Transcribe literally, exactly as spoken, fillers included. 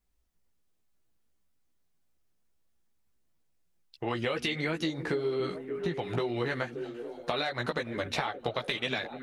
โอ้ยเยอะจริงเยอะจริงคือที่ผมดูใช่ไหมตอนแรกมันก็เป็นเหมือนฉากปกตินี่แหละ